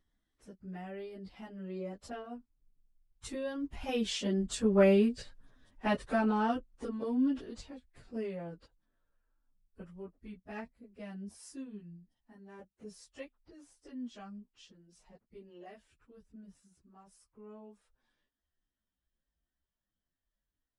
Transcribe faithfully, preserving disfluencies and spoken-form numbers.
said Mary and Henrietta, too impatient to wait, had gone out the moment it had cleared, but would be back again soon, and that the strictest injunctions had been left with Missus Musgrove